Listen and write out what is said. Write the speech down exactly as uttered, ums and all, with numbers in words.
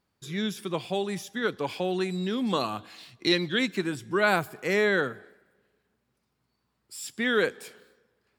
used for the Holy Spirit, the holy pneuma. In Greek, it is breath, air, spirit.